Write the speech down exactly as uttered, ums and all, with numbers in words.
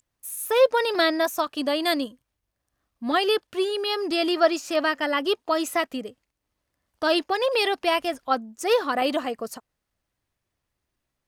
साँच्चै पनि मान्न सकिँदैन नि! मैले प्रिमियम डेलिभरी सेवाका लागि पैसा तिरेँ, तैपनि मेरो प्याकेज अझै हराइरहेको छ!